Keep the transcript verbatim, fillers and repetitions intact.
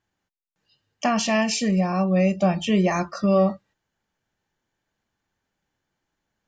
大山氏蚜为短稚蚜科